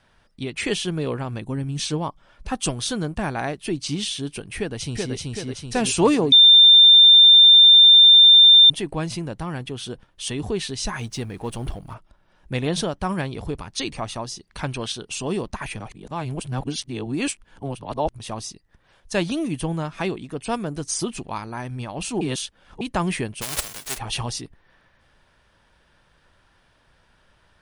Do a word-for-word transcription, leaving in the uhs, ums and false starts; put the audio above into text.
也确实没有让美国人民失望，它总是能带来最及时准确的信息。在所有最关心的当然就是谁会是下一届美国总统嘛。美联社当然也会把这条消息看作是所有大选的消息。在英语中呢，还有一个专门的词组啊，来描述也是当选总统的这条消息。